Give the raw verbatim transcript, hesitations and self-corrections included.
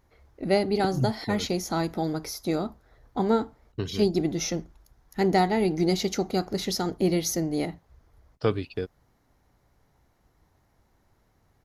ve biraz da her Evet. şeye sahip olmak istiyor. Ama Hı hı. şey gibi düşün. Hani derler ya güneşe çok yaklaşırsan erirsin diye. Tabii ki.